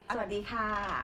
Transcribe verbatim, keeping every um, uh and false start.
สวัสดีค่ะ